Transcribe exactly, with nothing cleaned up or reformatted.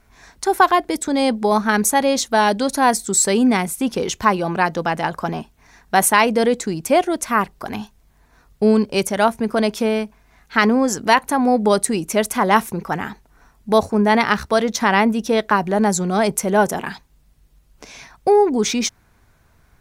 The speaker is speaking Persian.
تا فقط بتونه با همسرش و دو تا از دوستای نزدیکش پیام رد و بدل کنه و سعی داره توییتر رو ترک کنه. اون اعتراف میکنه که هنوز وقتمو با توییتر تلف میکنم، با خوندن اخبار چرندی که قبلا از اونا اطلاع دارم. اون گوشیش